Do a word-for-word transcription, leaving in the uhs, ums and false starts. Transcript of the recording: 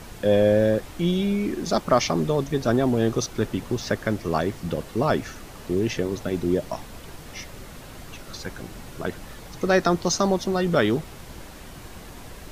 I zapraszam do odwiedzania mojego sklepiku second life dot life, który się znajduje... O, Second Life. Sprzedaję tam to samo co na eBayu.